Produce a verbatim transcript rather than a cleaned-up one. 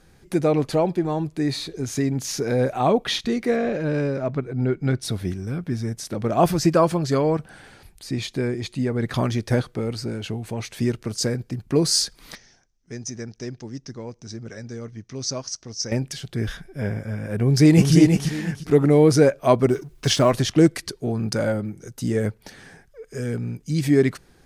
Der Donald Trump im Amt ist, sind es äh, auch gestiegen, äh, aber nicht, nicht so viel äh, bis jetzt. Aber Anfang, seit Anfangsjahr ist, äh, ist die amerikanische Tech-Börse schon fast vier Prozent im Plus. Wenn es in diesem Tempo weitergeht, dann sind wir Ende Jahr bei plus achtzig Prozent. Das ist natürlich äh, eine unsinnige, unsinnige Prognose, aber der Start ist glückt und ähm, die ähm, Einführung